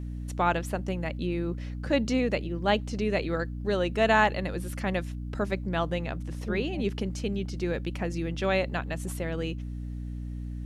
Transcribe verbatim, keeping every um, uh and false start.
spot of something that you could do, that you like to do, that you were really good at, and it was this kind of perfect melding of the three, and you've continued to do it because you enjoy it, not necessarily